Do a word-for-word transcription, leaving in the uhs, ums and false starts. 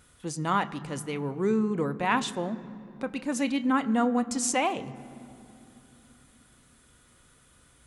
It was not because they were rude or bashful, but because I did not know what to say.